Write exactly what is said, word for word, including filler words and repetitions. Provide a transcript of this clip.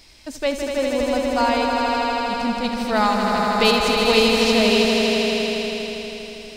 This basically would look like you can pick from a basic wave shape